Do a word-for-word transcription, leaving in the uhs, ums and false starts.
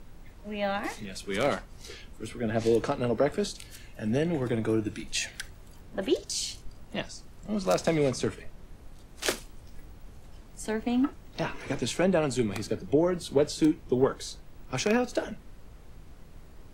We are? Yes, we are. First, we're going to have a little continental breakfast, and then we're going to go to the beach. The beach? Yes. When was the last time you went surfing? Surfing? Yeah, I got this friend down in Zuma. He's got the boards, wetsuit, the works. I'll show you how it's done.